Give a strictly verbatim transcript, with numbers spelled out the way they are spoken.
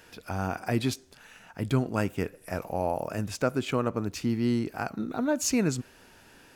Uh, I just, I don't like it at all. And the stuff that's showing up on the T V, I'm, I'm not seeing as